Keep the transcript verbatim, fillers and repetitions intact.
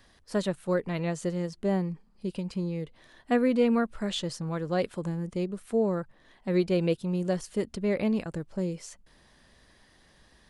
Such a fortnight as it has been, he continued, every day more precious and more delightful than the day before, every day making me less fit to bear any other place.